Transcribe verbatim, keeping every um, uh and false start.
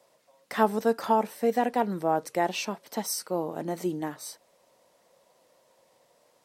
Cafodd y corff ei ddarganfod ger siop Tesco yn y ddinas.